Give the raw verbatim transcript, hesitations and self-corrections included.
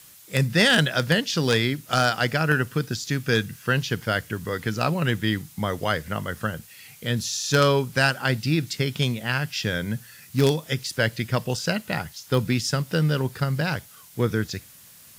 And then eventually uh, I got her to put the stupid Friendship Factor book because I wanted to be my wife, not my friend. And so that idea of taking action, you'll expect a couple setbacks. There'll be something that'll come back, whether it's a